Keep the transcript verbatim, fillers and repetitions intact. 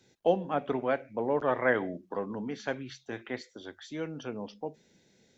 Hom ha trobat valor arreu, però només s'ha vist aquestes accions en els pobles.